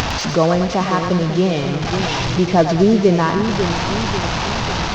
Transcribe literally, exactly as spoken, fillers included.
going to happen again because we did not